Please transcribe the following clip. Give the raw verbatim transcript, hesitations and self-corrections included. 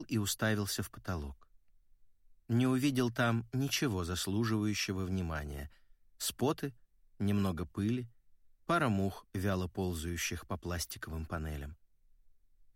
и уставился в потолок. Не увидел там ничего заслуживающего внимания. Споты, немного пыли, пара мух, вяло ползающих по пластиковым панелям.